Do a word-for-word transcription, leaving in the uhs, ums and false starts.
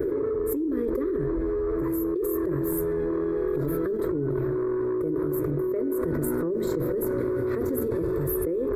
Sieh mal da, was ist das? Rief Antonia, denn aus dem Fenster des Raumschiffes hatte sie etwas selten